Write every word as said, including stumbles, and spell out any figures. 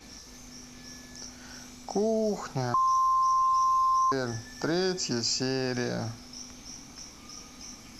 кухня, третья серия.